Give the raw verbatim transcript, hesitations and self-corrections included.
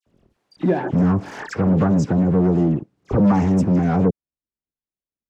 Yeah. You know, so I'm abundance. I never really put my hands in my other